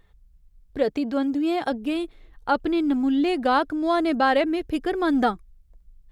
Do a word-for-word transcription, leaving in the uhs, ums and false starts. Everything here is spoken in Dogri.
प्रतिद्वंद्वियें अग्गें अपने नमुल्ले गाह्क मुहाने बारै में फिकरमंद आं।